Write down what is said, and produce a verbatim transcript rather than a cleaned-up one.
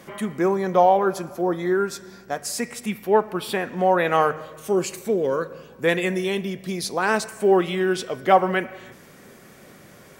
two billion dollars in four years. That's sixty-four percent more in our first four than in the N D P's last four years of government.